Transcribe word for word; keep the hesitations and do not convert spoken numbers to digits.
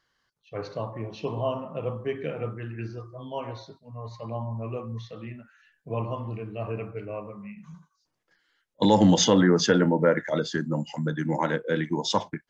So I stop here. Subhan Rabbika Rabbil Izzat Amma Yasifuna wa Salamun ala al-Mursaleen walhamdulillahi Rabbil Alameen. اللهم صل وسلم وبارك على سيدنا محمد وعلى آله وصحبه